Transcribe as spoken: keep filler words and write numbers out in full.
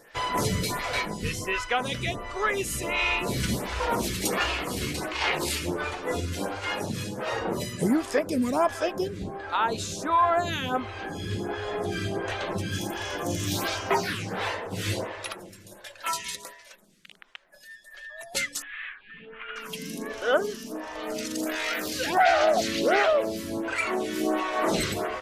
This is gonna get greasy! Are you thinking what I'm thinking? I sure am! Huh?